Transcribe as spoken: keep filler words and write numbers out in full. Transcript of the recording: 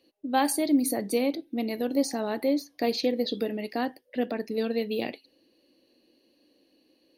Va ser missatger, venedor de sabates, caixer de supermercat, repartidor de diari.